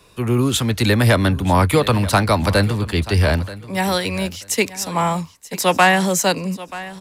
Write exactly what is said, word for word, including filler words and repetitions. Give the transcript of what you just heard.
Du lød ud som et dilemma her, men du må have gjort dig nogle tanker om, hvordan du vil gribe det her an. Jeg havde egentlig ikke tænkt så meget. Jeg tror bare, jeg havde sådan